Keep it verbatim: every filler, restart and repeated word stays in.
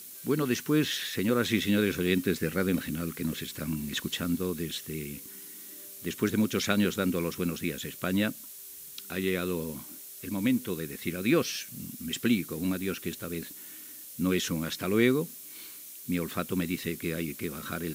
Bueno, después, señoras y señores oyentes de Radio Nacional que nos están escuchando desde, después de muchos años dando los buenos días a España, ha llegado el momento de decir adiós. Me explico, un adiós que esta vez no es un hasta luego. Mi olfato me dice que hay que bajar el